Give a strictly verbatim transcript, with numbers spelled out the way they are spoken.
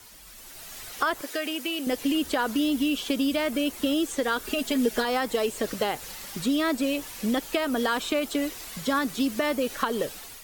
हथकड़ी दी नकली चाबियें गी शरीरै दे केईं सराखें च लुकाया जाई सकदा ऐ, जि'यां जे नक्कै मलाशय च जां जीह्बै दे ख'ल्ल।